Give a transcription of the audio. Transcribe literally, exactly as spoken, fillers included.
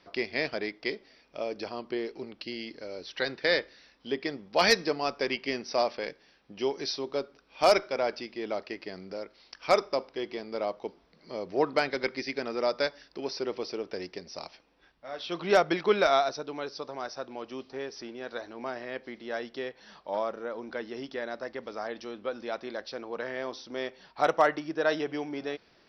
के हैं हर एक के, जहां पे उनकी स्ट्रेंथ है, लेकिन वाहिद जमात तहरीके इंसाफ है जो इस वक्त हर कराची के इलाके के अंदर, हर तबके के अंदर आपको वोट बैंक अगर किसी का नजर आता है तो वो सिर्फ और सिर्फ तहरीके इंसाफ है। शुक्रिया। बिल्कुल असद उमर इस वक्त हमारे साथ मौजूद थे, सीनियर रहनुमा हैं पीटीआई के, और उनका यही कहना था कि बज़ाहिर जो बल्दियाती इलेक्शन हो रहे हैं उसमें हर पार्टी की तरह ये भी उम्मीदें